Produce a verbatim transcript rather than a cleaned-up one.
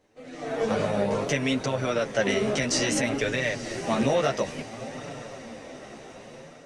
あの県民投票だったり県知事選挙で、まあ、ノーだと